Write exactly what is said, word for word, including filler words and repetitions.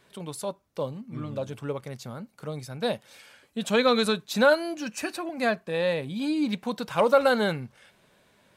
정도 썼던 물론 음. 나중에 돌려받긴 했지만 그런 기사인데 이 저희가 그래서 지난주 최초 공개할 때 이 리포트 다뤄달라는